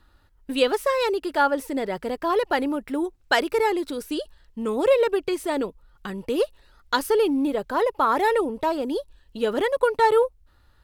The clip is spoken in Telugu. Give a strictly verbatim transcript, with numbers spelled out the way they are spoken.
వ్యవసాయానికి కావలసిన రకరకాల పనిముట్లు, పరికరాలు చూసి నోరెళ్ళబెట్టేసాను. అంటే అసలిన్ని రకాల పారలు ఉంటాయని ఎవరనుకుంటారు?